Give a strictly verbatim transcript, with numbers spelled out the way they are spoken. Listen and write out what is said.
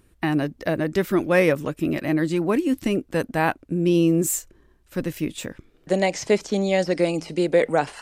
and a, and a different way of looking at energy. What do you think that that means for the future? The next fifteen years are going to be a bit rough